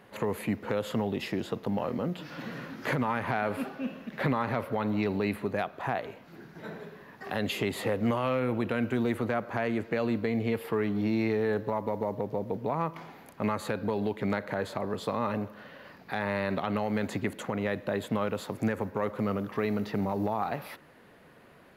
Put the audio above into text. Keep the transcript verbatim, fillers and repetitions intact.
through a few personal issues at the moment. Can I have, can I have one year leave without pay? And she said, no, we don't do leave without pay. You've barely been here for a year, blah, blah, blah, blah, blah, blah, blah. And I said, well, look, in that case, I resign. And I know I'm meant to give twenty-eight days notice. I've never broken an agreement in my life.